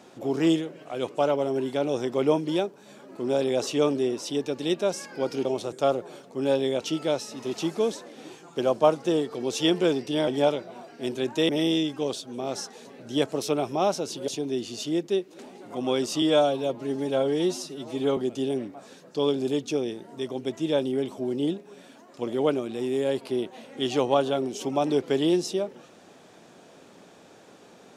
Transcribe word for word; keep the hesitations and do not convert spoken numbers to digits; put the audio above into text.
concurrir a los Parapanamericanos de Colombia con una delegación de siete atletas, cuatro vamos a estar con una delegación de chicas y tres chicos, pero aparte, como siempre, tiene que acompañar entre médicos más diez personas más, así que de diecisiete. Como decía, es la primera vez y creo que tienen todo el derecho de, de competir a nivel juvenil, porque bueno, la idea es que ellos vayan sumando experiencia.